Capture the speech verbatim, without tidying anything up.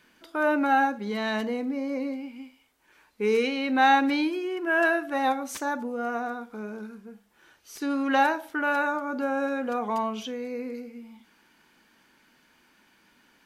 Ma bien-aimée, et mamie me verse à boire sous la fleur de l'oranger.